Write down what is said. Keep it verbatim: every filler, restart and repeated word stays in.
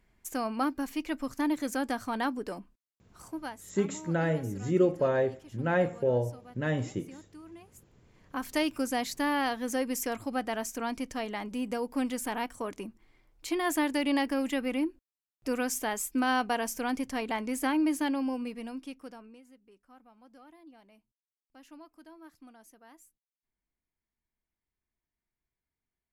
So, ما به فکر پختن غذا در خانه بودم. خوب است. six nine zero five nine four nine six. هفته گذشته غذای بسیار خوب در رستوران تایلندی در کنج سرک خوردیم. چه نظر داری نگه اوجا بریم؟ درست است. ما به رستوران تایلندی زنگ میزنم و میبینم که کدام میز بیکار با ما دارن یا نه. با شما کدام وقت مناسب است؟